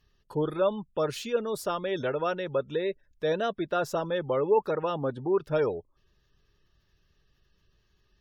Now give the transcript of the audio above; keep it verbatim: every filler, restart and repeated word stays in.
ખુર્રમ પર્શિયનો સામે લડવાને બદલે તેના પિતા સામે બળવો કરવા મજબૂર થયો.